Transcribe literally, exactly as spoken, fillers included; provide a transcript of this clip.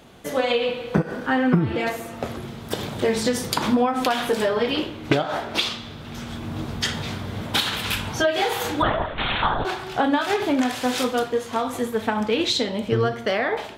This way, I don't know, I guess there's just more flexibility. Yeah. So I guess what another thing that's special about this house is the foundation. If you look there,